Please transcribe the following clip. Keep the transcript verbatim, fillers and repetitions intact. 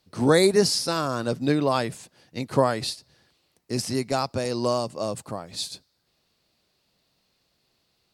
greatest sign of new life in Christ is the agape love of Christ.